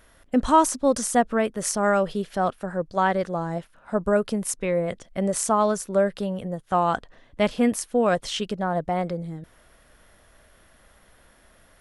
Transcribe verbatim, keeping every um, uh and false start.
Impossible to separate the sorrow he felt for her blighted life, her broken spirit, and the solace lurking in the thought that henceforth she could not abandon him.